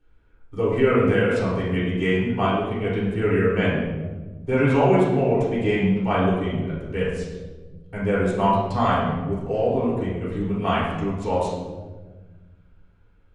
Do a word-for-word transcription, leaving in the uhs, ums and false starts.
Though here and there something may be gained by looking at inferior men, there is always more to be gained by looking at the best, and there is not time with all the looking of human life to exhaust